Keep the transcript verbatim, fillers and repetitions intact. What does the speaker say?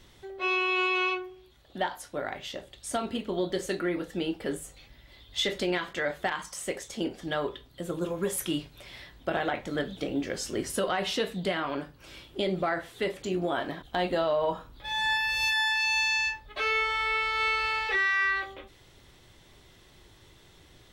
That's where I shift. Some people will disagree with me because shifting after a fast sixteenth note is a little risky, but I like to live dangerously. So I shift down in bar fifty-one. I go